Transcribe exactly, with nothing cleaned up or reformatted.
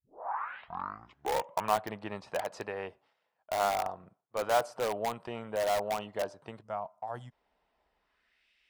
But I'm not going to get into that today. Um, but that's the one thing that I want you guys to think about. Are you